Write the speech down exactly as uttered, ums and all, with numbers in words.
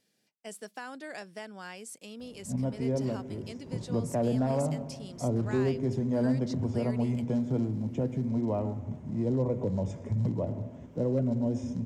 As the founder of Venwise, Amy is committed to helping individuals, families, and teams thrive, que señalan de que pues era muy intenso el muchacho y muy vago, y él lo reconoce que es muy vago, pero bueno, no es